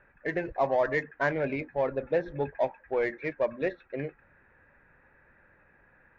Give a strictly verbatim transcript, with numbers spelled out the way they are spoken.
It is awarded annually for the best book of poetry published in